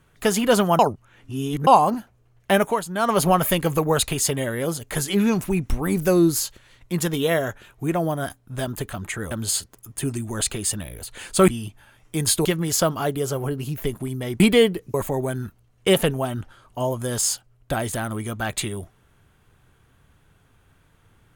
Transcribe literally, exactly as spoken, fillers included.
because he doesn't want to be wrong. And of course, none of us want to think of the worst case scenarios, because even if we breathe those into the air, we don't want to, them to come true to the worst case scenarios. So he in store give me some ideas of what he think we may be. He did for when, if and when all of this dies down and we go back to